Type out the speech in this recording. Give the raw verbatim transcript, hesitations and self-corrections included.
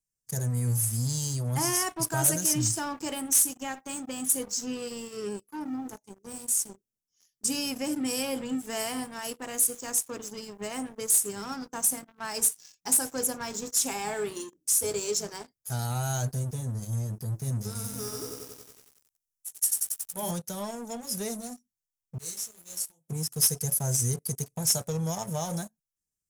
Que era meio vinho. Umas, é, por causa que assim. Eles estão querendo seguir a tendência de... Qual é o nome da tendência? De vermelho, inverno. Aí parece que as cores do inverno desse ano tá sendo mais... Essa coisa mais de cherry, cereja, né? Ah, tô entendendo, tô entendendo. Uhum. Bom, então vamos ver, né? Deixa eu ver as comprinhas que você quer fazer, porque tem que passar pelo meu aval, né?